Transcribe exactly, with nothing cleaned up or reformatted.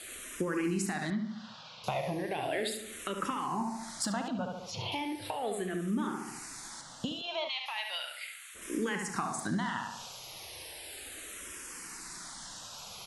four ninety-seven. five hundred dollars. A call. So if I can book ten calls in a month, even if I book less calls than that,